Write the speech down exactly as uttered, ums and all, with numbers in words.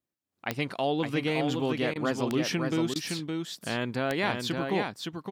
I think all of I the games will get resolution, will get resolution boosts, boosts. and uh, yeah, and, it's super uh, cool. Yeah, it's super cool.